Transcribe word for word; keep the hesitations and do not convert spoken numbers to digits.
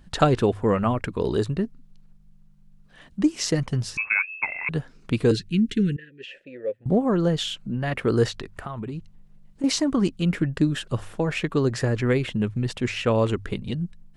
title for an article, isn't it? These sentences because into an atmosphere of more or less naturalistic comedy, they simply introduce a farcical exaggeration of Mister Shaw's opinion